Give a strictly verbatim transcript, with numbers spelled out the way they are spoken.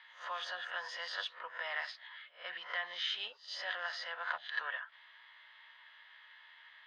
forces franceses properes, evitant així ser la seva captura.